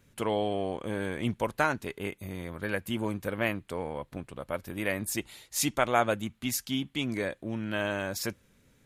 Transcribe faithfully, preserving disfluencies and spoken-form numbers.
Eh, importante e eh, relativo intervento appunto da parte di Renzi. Si parlava di peacekeeping, un uh, settore